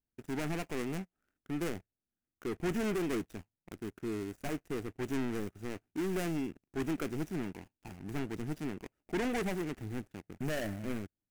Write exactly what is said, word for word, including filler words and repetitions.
두 번 해봤거든요. 근데 그 보증된 거 있죠. 그, 그 사이트에서 보증돼서 일 년 보증까지 해주는 거, 아, 무상 보증 해주는 거, 그런 거 사실은 괜찮더라고요. 네. 네.